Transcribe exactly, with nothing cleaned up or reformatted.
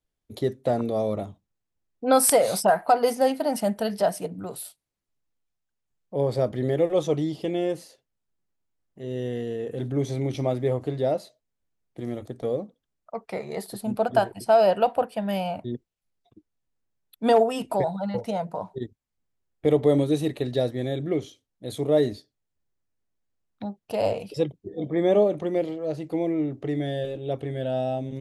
inquietando ahora. No sé, o sea, ¿cuál es la diferencia entre el jazz y el blues? O sea, primero los orígenes, eh, el blues es mucho más viejo que el jazz, primero que todo. Ok, esto es importante Incluso- saberlo porque me, sí, me ubico en el pero, tiempo. sí, pero podemos decir que el jazz viene del blues, es su raíz. Ok, Es el, el primero, el primer, así como el primer, la primera.